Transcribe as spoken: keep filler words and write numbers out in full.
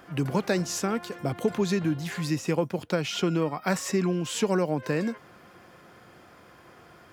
de Bretagne cinq m'a proposé de diffuser ces reportages sonores assez longs sur leur antenne.